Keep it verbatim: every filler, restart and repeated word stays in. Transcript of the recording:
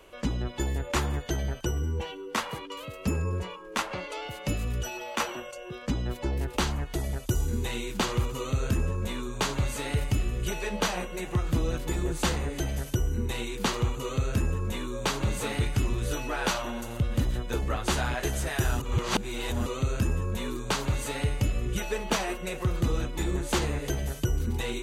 Neighborhood music.